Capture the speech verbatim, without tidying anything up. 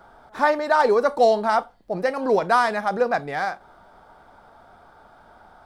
ให้ไม่ได้หรือว่าจะโกงครับผมแจ้งตำรวจได้นะครับเรื่องแบบนี้